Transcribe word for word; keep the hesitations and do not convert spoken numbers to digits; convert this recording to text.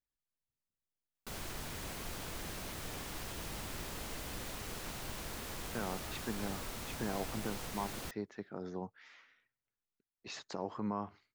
Ja, ich bin ja, ich bin ja auch in der Informatik tätig. Also ich sitze auch immer